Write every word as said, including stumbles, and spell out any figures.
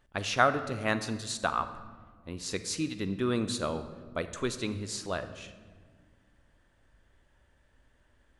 I shouted to Hansen to stop, and he succeeded in doing so by twisting his sledge.